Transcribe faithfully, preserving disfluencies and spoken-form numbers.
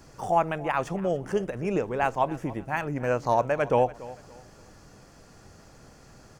คอนมันยาวชั่วโมงครึ่งแต่นี่เหลือเวลาซ้อมอีกสี่สิบห้านาทีมันจะซ้อมได้ป่ะโจ๊ก